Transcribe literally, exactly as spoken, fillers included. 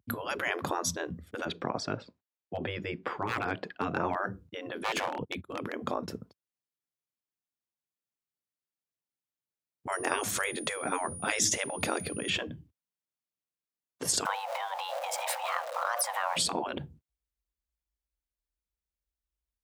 equilibrium constant for this process will be the product of our individual equilibrium constants. We're now free to do our ice table calculation. The solubility is if we have lots of our solid.